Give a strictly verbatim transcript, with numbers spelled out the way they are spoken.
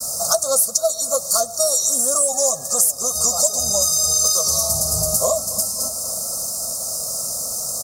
앉아서 솔직하게 이거 갈 때 이 외로움은 그, 그, 그 고통은 어떤 어?